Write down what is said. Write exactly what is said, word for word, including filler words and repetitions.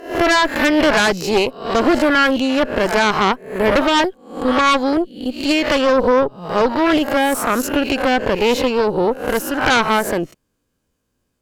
उत्तराखण्ड राज्ये बहुजनाङ्गीय प्रजाः गढ़वाल कुमावून इत्येतयोः भौगोलिक सांस्कृतिक प्रदेशयोः प्रसृताः सन्ति।